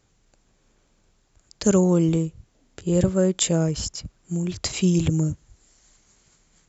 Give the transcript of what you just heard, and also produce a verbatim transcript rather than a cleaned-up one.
тролли первая часть мультфильмы